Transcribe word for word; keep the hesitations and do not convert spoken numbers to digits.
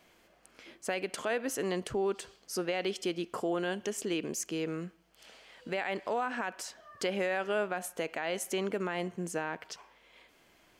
Sei getreu bis in den Tod, so werde ich dir die Krone des Lebens geben. Wer ein Ohr hat, der höre, was der Geist den Gemeinden sagt.